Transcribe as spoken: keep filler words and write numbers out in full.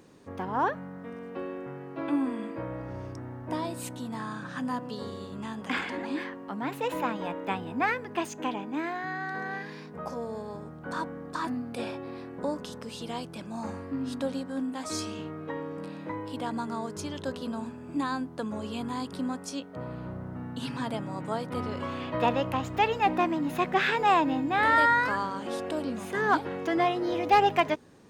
た？うん、大好きな花火なんだけどね。おませさんやったんやな、昔からな。こうパッパって大きく開いても一人分だし、火玉が落ちる時の何とも言えない気持ち、今でも覚えてる。誰か一人のために咲く花やねんな。誰か一人のため？そう、隣にいる誰かと